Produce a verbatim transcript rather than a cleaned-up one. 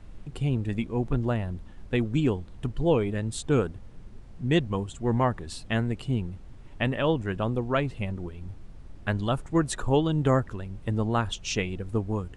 They came to the open land. They wheeled, deployed, and stood. Midmost were Marcus and the king, and Eldred on the right-hand wing, and leftwards Colin Darkling in the last shade of the wood.